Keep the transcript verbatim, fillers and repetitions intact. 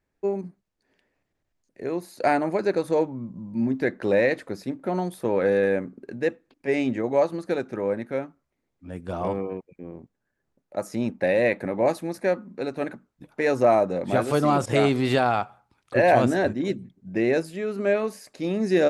Eu, s- ah, não vou dizer que eu sou muito eclético, assim, porque eu não sou. É, depende, eu gosto de música eletrônica, Legal. assim, techno, eu gosto de música eletrônica pesada, Já mas foi assim, numas pra, raves, já curtiu é, umas né, raves. ali, desde os meus quinze